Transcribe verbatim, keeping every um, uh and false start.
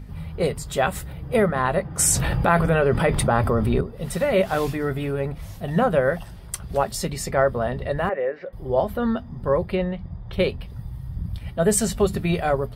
It's Jeff, Airmatics, back with another pipe tobacco review. And today I will be reviewing another Watch City cigar blend, and that is Waltham Broken Cake. Now this is supposed to be a